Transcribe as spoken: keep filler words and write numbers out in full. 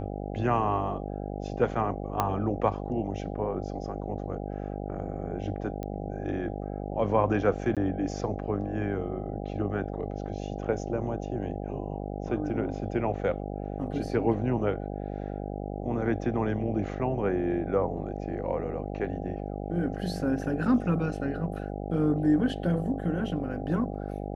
bien, si tu as fait un, un long parcours, je sais pas, cent cinquante, ouais, euh, j'ai peut-être avoir déjà fait les, les cent premiers euh, kilomètres, quoi, parce que s'il te reste la moitié, mais oh, c'était, le, c'était l'enfer. J'étais revenu, on, a, on avait été dans les monts des Flandres, et là, on était, oh là là, quelle idée. Oui, en plus, ça, ça grimpe là-bas, ça grimpe. Euh, mais moi, je t'avoue que là, j'aimerais bien